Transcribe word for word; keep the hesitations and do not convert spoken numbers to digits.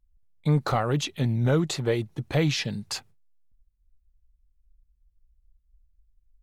Encourage and motivate the patient.